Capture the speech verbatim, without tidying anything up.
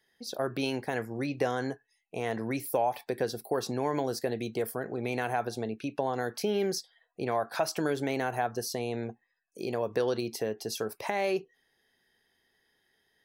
are being kind of redone and rethought because, of course, normal is going to be different. We may not have as many people on our teams. You know, our customers may not have the same, you know, ability to, to sort of pay.